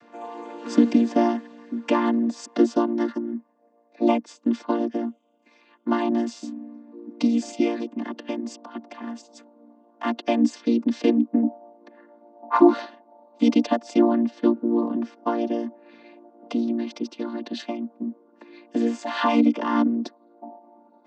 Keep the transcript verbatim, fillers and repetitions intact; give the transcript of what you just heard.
zu dieser ganz besonderen letzten Folge meines diesjährigen Adventspodcasts. Adventsfrieden finden, Puh, Meditation für Ruhe und Freude, die möchte ich dir heute schenken. Es ist Heiligabend